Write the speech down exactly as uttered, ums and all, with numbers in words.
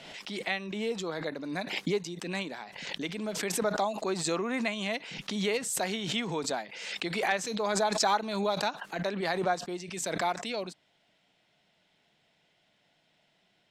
कि एनडीए जो है गठबंधन ये जीत नहीं रहा है। लेकिन मैं फिर से बताऊं, कोई ज़रूरी नहीं है कि ये सही ही हो जाए, क्योंकि ऐसे दो हज़ार चार में हुआ था, अटल बिहारी वाजपेयी जी की सरकार थी और